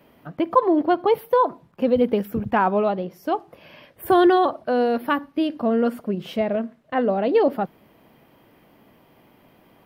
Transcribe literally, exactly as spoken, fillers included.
Comunque questo che vedete sul tavolo adesso sono eh, fatti con lo squisher. Allora io ho fatto